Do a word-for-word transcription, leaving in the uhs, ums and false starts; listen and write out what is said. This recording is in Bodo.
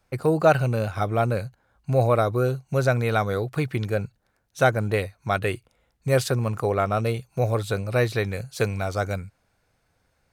खौ गारहोनो हाब्लानो महराबो मोजांनि लामायाव फैफिनगोन जागोन दे मादै नेर्सोनमोनखौ लानानै महरजों रायज्लायनो जों नाजागोन।